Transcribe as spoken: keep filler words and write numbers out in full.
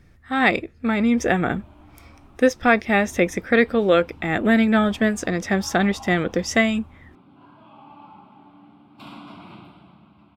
Hi, my name's Emma. This podcast takes a critical look at land acknowledgements and attempts to understand what they're saying,